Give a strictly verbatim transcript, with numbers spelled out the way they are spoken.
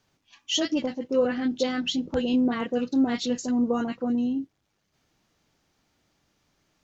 شد یه دفعه دور هم جمع شیم پای این مردا رو تو مجلسمون وا نکنی؟